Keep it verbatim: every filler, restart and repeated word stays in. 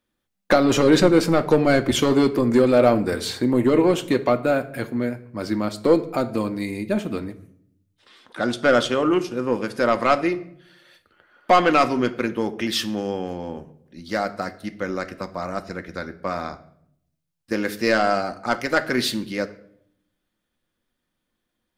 Καλώς ορίσατε σε ένα ακόμα επεισόδιο των The All Arounders. Είμαι ο Γιώργος και πάντα έχουμε μαζί μας τον Αντώνη. Γεια σου, Αντώνη. Καλησπέρα σε όλους. Εδώ Δευτέρα βράδυ. Πάμε να δούμε πριν το κλείσιμο για τα κύπελα και τα παράθυρα κτλ. Τελευταία αρκετά κρίσιμη και για